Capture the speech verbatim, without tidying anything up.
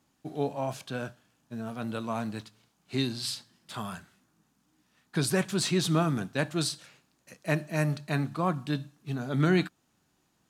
or after, and I've underlined it, his time. Because that was his moment. That was, and and and God did, you know, a miracle.